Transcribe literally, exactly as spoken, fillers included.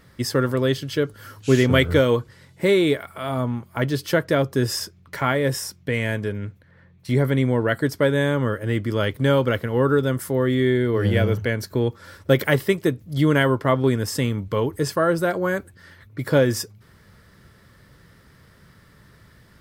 sort of relationship where they sure. might go, hey, um, I just checked out this Caius band, and do you have any more records by them? Or and they'd be like, no, but I can order them for you. Or yeah, yeah this band's cool. Like, I think that you and I were probably in the same boat as far as that went, because